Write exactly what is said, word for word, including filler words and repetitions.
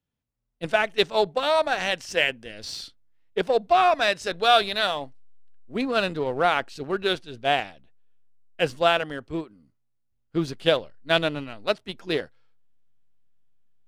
In fact, if Obama had said this, if Obama had said, well, you know, we went into Iraq, so we're just as bad as Vladimir Putin, who's a killer. No, no, no, no. Let's be clear.